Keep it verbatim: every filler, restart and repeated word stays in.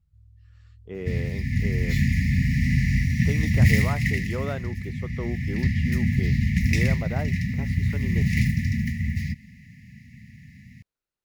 Eh, eh, técnicas de base, Yodan uke, Soto uke, Uchi uke, Gedan Barai, casi son inexistentes.